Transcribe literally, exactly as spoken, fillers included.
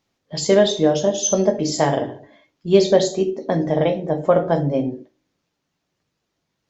Les seves lloses són de pissarra i és bastit en terreny de fort pendent.